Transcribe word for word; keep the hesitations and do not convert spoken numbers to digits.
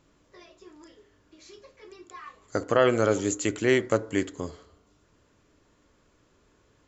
как правильно развести клей под плитку